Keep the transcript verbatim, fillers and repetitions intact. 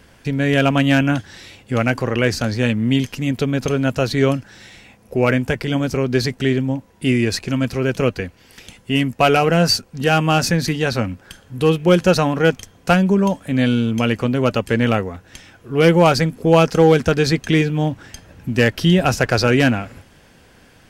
y media de la mañana y van a correr la distancia de mil quinientos metros de natación, cuarenta kilómetros de ciclismo y diez kilómetros de trote. Y en palabras ya más sencillas son dos vueltas a un rectángulo en el malecón de Guatapé en el agua. Luego hacen cuatro vueltas de ciclismo de aquí hasta Casa Diana.